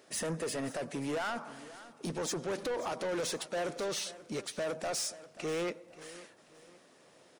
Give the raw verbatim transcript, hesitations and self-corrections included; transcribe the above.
presentes en esta actividad y, por supuesto, a todos los expertos y expertas que